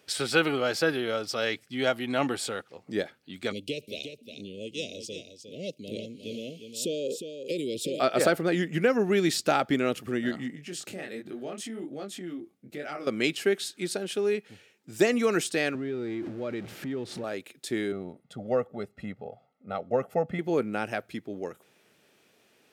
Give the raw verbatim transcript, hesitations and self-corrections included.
Specifically, what I said to you, I was like, you have your number circle. Yeah. You're going to get that. Get that. And you're like, yeah. I was like, I was like all right, man. Yeah. You know? You know? So, so, anyway, so. Uh, aside yeah. from that, you, you never really stop being an entrepreneur. You, no. you, you just can't. It, once you once you get out of the matrix, essentially, then you understand really what it feels like to to work with people, not work for people and not have people work